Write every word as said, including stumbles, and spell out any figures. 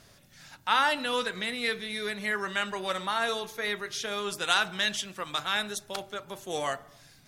I know that many of you in here remember one of my old favorite shows that I've mentioned from behind this pulpit before,